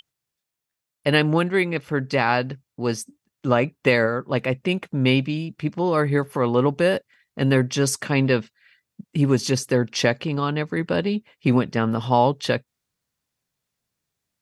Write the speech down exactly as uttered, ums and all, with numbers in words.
And I'm wondering if her dad was like there. Like, I think maybe people are here for a little bit and they're just kind of, he was just there checking on everybody. He went down the hall, checked